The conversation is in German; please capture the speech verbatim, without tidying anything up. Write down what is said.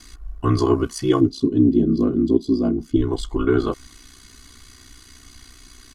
Unsere Beziehungen zu Indien sollten sozusagen viel muskulöser